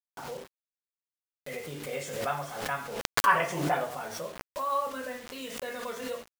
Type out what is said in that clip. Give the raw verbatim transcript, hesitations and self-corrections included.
Es decir, que eso, llevamos al campo a resultado falso. ¡Oh, me mentiste, no hemos ido!